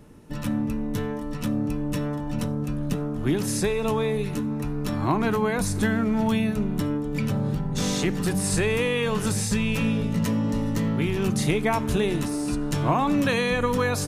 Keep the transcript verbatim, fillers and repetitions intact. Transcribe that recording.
We'll sail away on that western wind, a ship that sails the sea. We'll take our place on that west